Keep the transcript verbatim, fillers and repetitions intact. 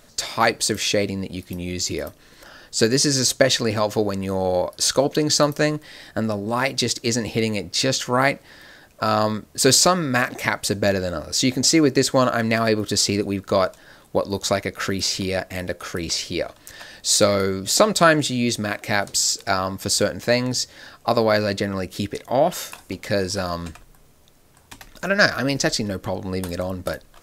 types of shading that you can use here. So this is especially helpful when you're sculpting something and the light just isn't hitting it just right. Um, so some matte caps are better than others. So you can see with this one, I'm now able to see that we've got what looks like a crease here and a crease here. So sometimes you use matte caps um, for certain things. Otherwise, I generally keep it off because, um, I don't know, I mean, it's actually no problem leaving it on, but